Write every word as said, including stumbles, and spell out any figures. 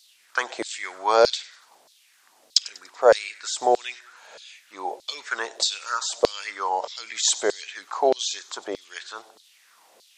Thank you for your word, and we pray this morning you'll open it to us by your Holy Spirit who caused it to be written,